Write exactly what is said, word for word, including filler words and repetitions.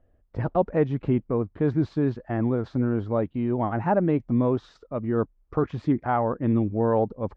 to help educate both businesses and listeners like you on how to make the most of your purchasing power in the world of